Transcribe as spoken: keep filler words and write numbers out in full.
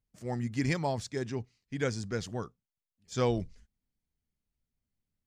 for him. You get him off schedule, he does his best work. So